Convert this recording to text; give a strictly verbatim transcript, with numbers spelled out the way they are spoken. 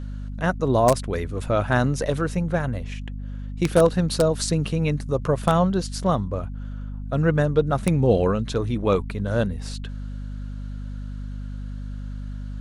At the last wave of her hands everything vanished. He felt himself sinking into the profoundest slumber, and remembered nothing more until he woke in earnest.